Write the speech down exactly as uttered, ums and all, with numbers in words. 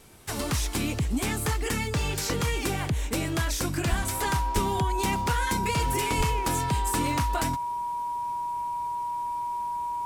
Незаграничные, и нашу красоту не победить.